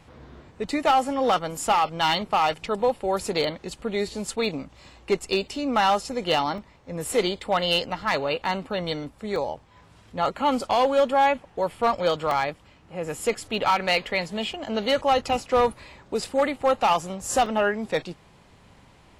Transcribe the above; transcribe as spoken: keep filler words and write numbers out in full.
The two thousand eleven Saab nine five Turbo four sedan is produced in Sweden, gets eighteen miles to the gallon in the city, twenty-eight in the highway, and premium fuel. Now it comes all-wheel drive or front-wheel drive. It has a six-speed automatic transmission, and the vehicle I test drove was forty-four thousand seven hundred fifty